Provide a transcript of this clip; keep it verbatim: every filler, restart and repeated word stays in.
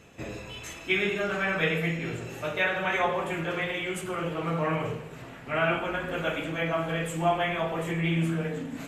કેવી રીતે તમે બેનિફિટ લ્યો છો? અત્યારે તમારી ઓપોર્ચ્યુનિટી તમે એને યુઝ કરો છો, તમે ભણો છો. ઘણા લોકો નથી કરતા, બીજું કંઈ કામ કરે, સુવામાં એની ઓપોર્ચ્યુનિટી યુઝ કરે છે.